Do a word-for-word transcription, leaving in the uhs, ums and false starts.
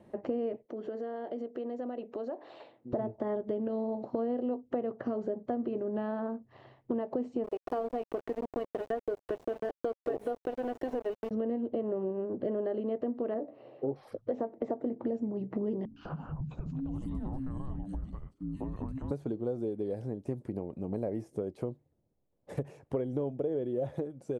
que puso esa, ese pie en esa mariposa, Ujú. tratar de no joderlo, pero causan también una, una cuestión de caos ahí porque se encuentran las dos personas, dos, pe- Uf, dos personas que son el mismo en, el- en, un, en una línea temporal. uf. Esa, esa película es muy buena. Las películas de, de viajes en el tiempo y no, no me la he visto. De hecho, por el nombre debería ser